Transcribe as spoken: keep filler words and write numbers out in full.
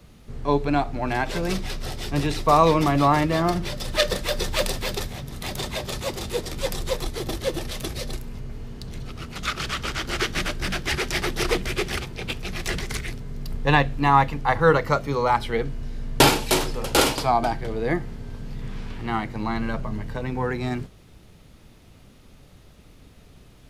open up more naturally. And just following my line down. And I now I can I heard I cut through the last rib. So saw back over there. And now I can line it up on my cutting board again.